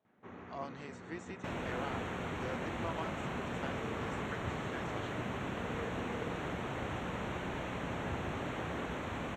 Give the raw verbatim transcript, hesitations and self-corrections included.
On his visit in Iran, the diplomat criticized the strict censorship.